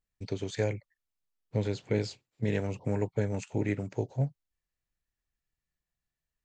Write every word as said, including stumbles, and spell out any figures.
social. Entonces, pues miremos cómo lo podemos cubrir un poco.